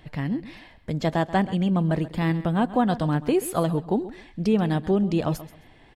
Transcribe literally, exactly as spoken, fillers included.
Kan, pencatatan ini memberikan pengakuan otomatis oleh hukum dimanapun di Australia.